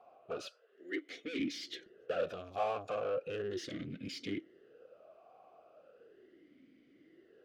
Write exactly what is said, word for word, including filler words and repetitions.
was replaced by the Lava Arizona State